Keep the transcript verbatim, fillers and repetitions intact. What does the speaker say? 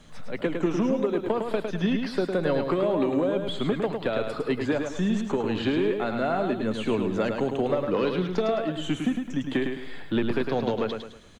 À quelques jours de l'épreuve fatidique, cette année encore, le web se met en quatre. Exercices, corrigés, annales et bien sûr les incontournables résultats, il suffit de cliquer. Les prétendants